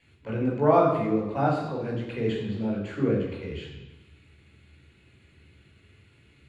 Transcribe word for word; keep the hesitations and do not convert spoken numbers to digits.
But in the broad view, a classical education is not a true education.